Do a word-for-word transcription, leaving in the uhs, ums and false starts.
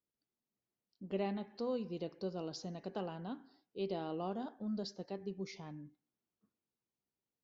Gran actor i director de l'escena catalana, era alhora un destacat dibuixant.